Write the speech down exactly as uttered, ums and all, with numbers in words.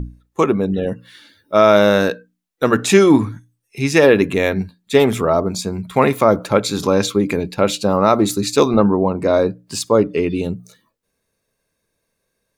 put him in there. Uh, number two, he's at it again. James Robinson, twenty-five touches last week and a touchdown. Obviously, still the number one guy despite Adian.